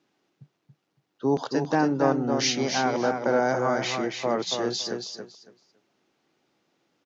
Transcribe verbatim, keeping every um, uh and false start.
دوخت دنداننوشی اغلب برای حاشیه پارچه استفاده می‌شود.